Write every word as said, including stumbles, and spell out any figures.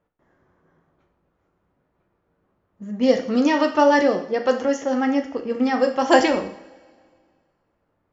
Сбер, у меня выпал орел. Я подбросила монетку, и у меня выпал орел.